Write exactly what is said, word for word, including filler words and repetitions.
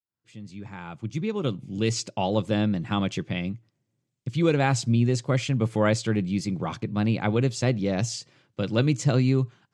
you have, would you be able to list all of them and how much you're paying? If you would have asked me this question before I started using Rocket Money, I would have said yes. But let me tell you,